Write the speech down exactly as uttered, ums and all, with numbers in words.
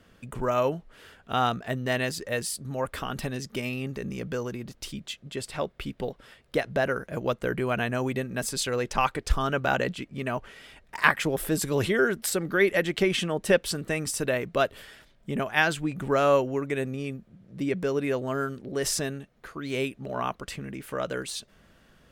grow. Um, and then as, as more content is gained and the ability to teach, just help people get better at what they're doing. I know we didn't necessarily talk a ton about, edu- you know, actual physical. Here are some great educational tips and things today, but you know, as we grow, we're going to need the ability to learn, listen, create more opportunity for others.